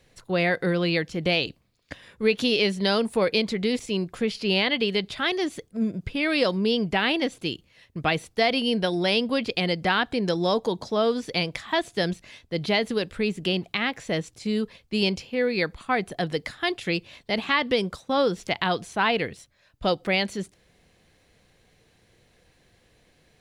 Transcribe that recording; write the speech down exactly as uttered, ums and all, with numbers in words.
Square earlier today. Ricci is known for introducing Christianity to China's imperial Ming dynasty. By studying the language and adopting the local clothes and customs, the Jesuit priest gained access to the interior parts of the country that had been closed to outsiders. Pope Francis